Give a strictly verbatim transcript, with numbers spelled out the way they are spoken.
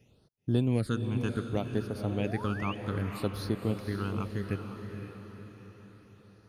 Lin was admitted to practice as a medical doctor and subsequently relocated.